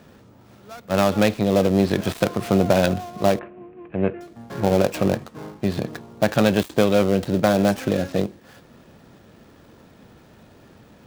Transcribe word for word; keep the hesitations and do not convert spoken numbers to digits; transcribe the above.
And I was making a lot of music just separate from the band, like more electronic music. That kind of just spilled over into the band naturally, I think.